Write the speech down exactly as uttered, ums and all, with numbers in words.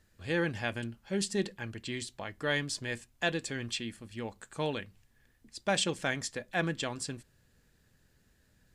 Here in Heaven, hosted and produced by Graham Smith, Editor-in-Chief of York Calling. Special thanks to Emma Johnson.